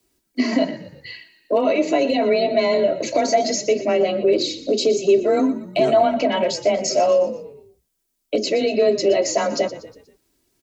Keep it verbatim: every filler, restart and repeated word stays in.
Well, if I get really mad, of course, I just speak my language, which is Hebrew, and yeah. no one can understand. So it's really good to like sometimes